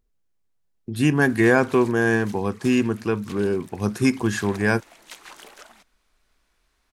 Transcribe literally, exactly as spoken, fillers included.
जी मैं गया तो मैं बहुत ही मतलब अ, बहुत ही खुश हो गया।